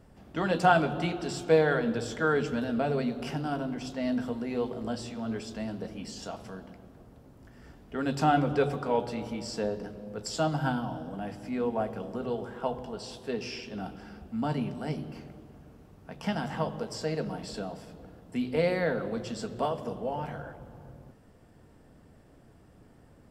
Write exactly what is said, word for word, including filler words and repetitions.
During a time of deep despair and discouragement, and by the way, you cannot understand Khalil unless you understand that he suffered. During a time of difficulty, he said, "But somehow, when I feel like a little helpless fish in a muddy lake, I cannot help but say to myself, the air which is above the water